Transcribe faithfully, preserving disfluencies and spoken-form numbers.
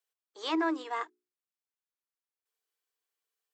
家の庭。